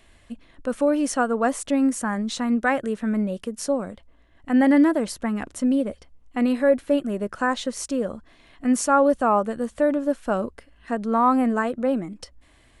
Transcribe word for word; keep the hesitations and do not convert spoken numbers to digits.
before he saw the westering sun shine brightly from a naked sword, and then another sprang up to meet it, and he heard faintly the clash of steel, and saw withal that the third of the folk had long and light raiment.